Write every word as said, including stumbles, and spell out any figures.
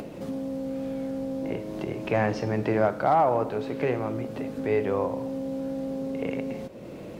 este, queda en el cementerio acá, otros se creman, ¿viste? Pero eh,